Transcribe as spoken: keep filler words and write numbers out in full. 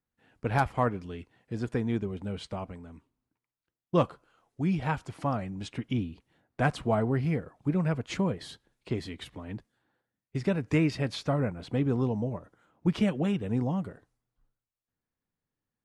but half-heartedly, as if they knew there was no stopping them. "Look, we have to find Mister E. That's why we're here. We don't have a choice," Casey explained. "He's got a day's head start on us, maybe a little more. We can't wait any longer."